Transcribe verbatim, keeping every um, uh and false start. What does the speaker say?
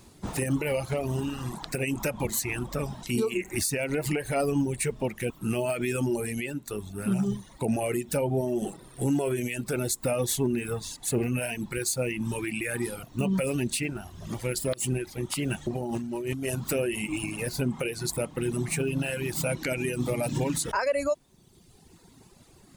Septiembre baja un treinta por ciento y, y se ha reflejado mucho porque no ha habido movimientos, ¿verdad? Uh-huh. Como ahorita hubo un movimiento en Estados Unidos sobre una empresa inmobiliaria, no, uh-huh. perdón, en China, no fue en Estados Unidos, fue en China. Hubo un movimiento y, y esa empresa está perdiendo mucho dinero y está carriendo a las bolsas. Agregó